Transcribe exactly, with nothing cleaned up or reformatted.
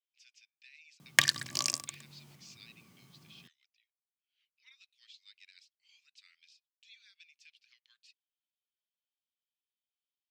to today's episode. I have some exciting news to share with you. One of the questions I get asked all the time is, do you have any tips to help our team?